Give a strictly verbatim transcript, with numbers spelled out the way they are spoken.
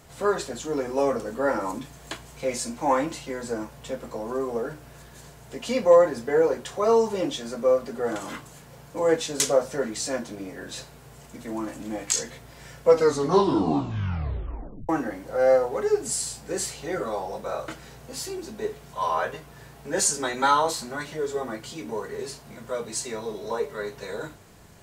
First, it's really low to the ground. Case in point, here's a typical ruler. The keyboard is barely twelve inches above the ground, which is about thirty centimeters, if you want it in metric. But there's another one. Wondering, uh, what is this here all about? This seems a bit odd. And this is my mouse, and right here is where my keyboard is. You can probably see a little light right there.